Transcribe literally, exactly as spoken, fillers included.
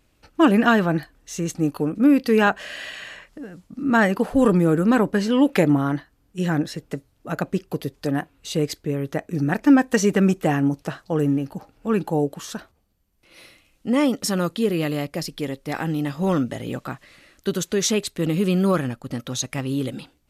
Mä olin aivan siis niin kuin myyty ja mä niin kuin hurmioiduin. Mä rupesin lukemaan ihan sitten aika pikkutyttönä Shakespeareita ymmärtämättä siitä mitään, mutta olin, niin kuin, olin koukussa. Näin sanoo kirjailija ja käsikirjoittaja Annina Holmberg, joka tutustui Shakespearen hyvin nuorena, kuten tuossa kävi ilmi.